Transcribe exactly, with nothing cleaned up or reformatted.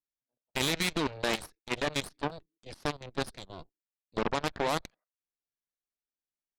Elebidun naiz eleaniztun izan nintezkegu, norbanakoak